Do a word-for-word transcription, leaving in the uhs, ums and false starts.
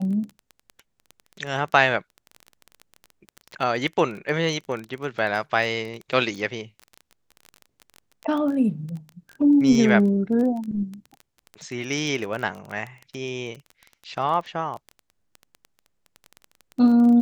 เออถ้าไปแบบเออญี่ปุ่นเอ้ยไม่ใช่ญี่ปุ่นญี่ปุ่นไปแล้วไปเกาหลีอะพี่เกาหลีเหรอเพิ่งดูมีแบบเรื่องซีรีส์หรือว่าหนังไหมที่ชอบชอบอื